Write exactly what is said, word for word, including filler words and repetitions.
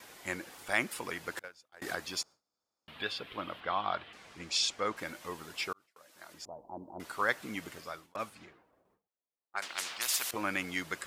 And thankfully, because I, I just, discipline of God being spoken over the church right now. He's like, I'm, I'm correcting you because I love you. I'm, I'm disciplining you because